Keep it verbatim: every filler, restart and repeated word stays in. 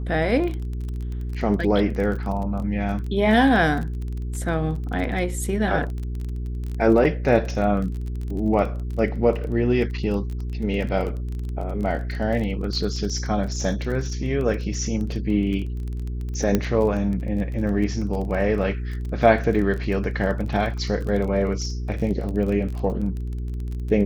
eh? Trump like, Light, they're calling them, yeah. Yeah. So I, I see that. I, I like that. Um, what like what really appealed to me about uh, Mark Carney was just his kind of centrist view. Like he seemed to be central in, in in a reasonable way. Like the fact that he repealed the carbon tax right right away was, I think, a really important thing